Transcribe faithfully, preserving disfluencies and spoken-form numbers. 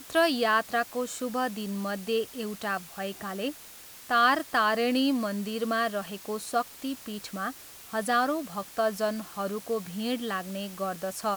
पवित्र यात्राको शुभ दिनमध्ये एउटा भएकाले तारतारिणी मन्दिरमा रहेको शक्ति पीठमा हजारौँ भक्तजनहरूको भिड लाग्ने गर्दछ।